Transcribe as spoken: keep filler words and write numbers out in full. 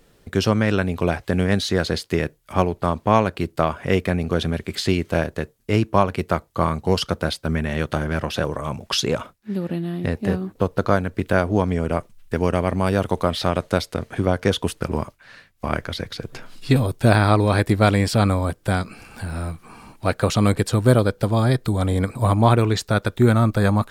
Kyllä se on meillä niin kuin lähtenyt ensisijaisesti, että halutaan palkita, eikä niin kuin esimerkiksi siitä, että, että ei palkitakaan, koska tästä menee jotain veroseuraamuksia. Juuri näin, et, et, totta kai ne pitää huomioida, ja voidaan varmaan Jarkko kanssa saada tästä hyvää keskustelua aikaiseksi. Että. Joo, tähän haluan heti väliin sanoa, että äh, vaikka sanoinkin, että se on verotettavaa etua, niin onhan mahdollista, että työnantaja